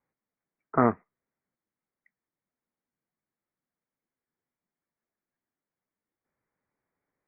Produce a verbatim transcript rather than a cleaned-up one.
un.